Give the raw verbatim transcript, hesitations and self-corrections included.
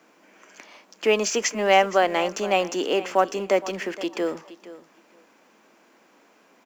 twenty-sixth November nineteen ninety-eight, fourteen thirteen fifty-two.